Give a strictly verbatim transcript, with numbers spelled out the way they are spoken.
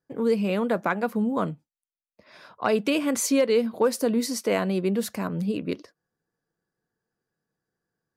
ude i haven, der banker på muren. Og i det han siger det, ryster lysestærene i vindueskarmen helt vildt.